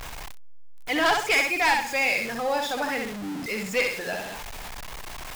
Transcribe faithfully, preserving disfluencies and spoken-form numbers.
الهاسكي اكيد عارفاه، اللي هو شبه الذئب ده.